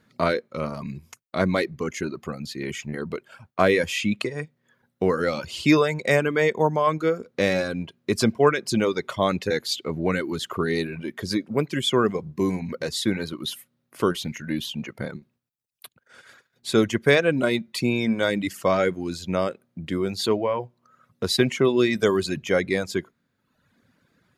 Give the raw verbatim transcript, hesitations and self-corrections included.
I um I might butcher the pronunciation here, but Ayashike, or uh, healing anime or manga, and it's important to know the context of when it was created because it went through sort of a boom as soon as it was first introduced in Japan. So Japan in nineteen ninety-five was not doing so well. Essentially, there was a gigantic